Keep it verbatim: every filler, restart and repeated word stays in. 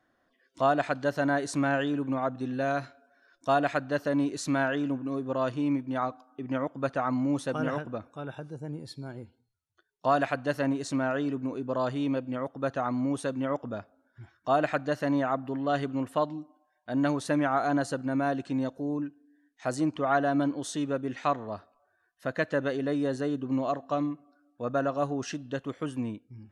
قال حدثنا إسماعيل بن عبد الله قال حدثني إسماعيل بن إبراهيم بن عقبة عن موسى بن عقبة قال حدثني إسماعيل قال حدثني إسماعيل بن إبراهيم بن عقبة عن موسى بن عقبة قال حدثني عبد الله بن الفضل أنه سمع أنس بن مالك يقول حزنت على من أصيب بالحرة فكتب إلي زيد بن أرقم وبلغه شدة حزني